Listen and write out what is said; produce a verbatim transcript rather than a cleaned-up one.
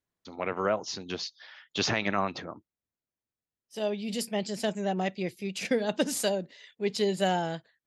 and whatever else, and just just hanging on to them. So you just mentioned something that might be a future episode, which is uh